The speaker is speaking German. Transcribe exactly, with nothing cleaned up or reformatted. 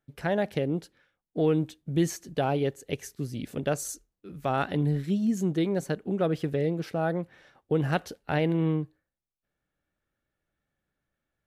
die keiner kennt und bist da jetzt exklusiv. Und das war ein Riesending, das hat unglaubliche Wellen geschlagen und hat einen